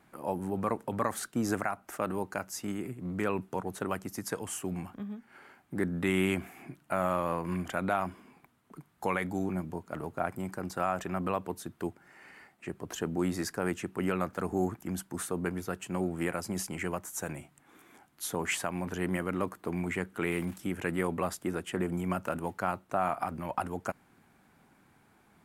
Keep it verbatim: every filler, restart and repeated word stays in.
Obrovský zvrat v advokacii byl po roce dva tisíce osm, mm-hmm. kdy um, řada kolegů nebo advokátní kanceláři nabyla pocitu, že potřebují získat větší podíl na trhu tím způsobem, že začnou výrazně snižovat ceny. Což samozřejmě vedlo k tomu, že klienti v řadě oblastí začali vnímat advokáta, adno, advokát